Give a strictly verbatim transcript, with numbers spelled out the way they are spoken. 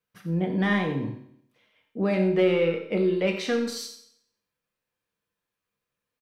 nine, when the elections